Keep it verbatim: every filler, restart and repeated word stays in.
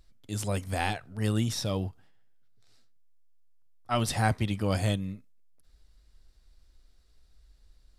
is like that, really. So I was happy to go ahead and